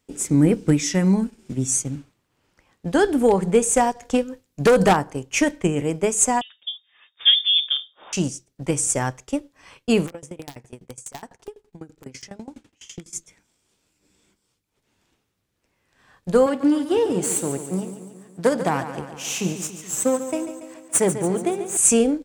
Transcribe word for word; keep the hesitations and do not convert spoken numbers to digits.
ми пишемо вісім. До двох десятків додати чотири десятки, шість десятків, і в розряді десятків ми пишемо шість. До однієї сотні додати шість сотень, це буде сім